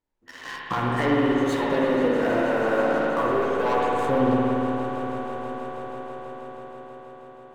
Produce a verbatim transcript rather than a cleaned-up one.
عن أي فسحة تانية تبقى أروح وأقعد في فندق.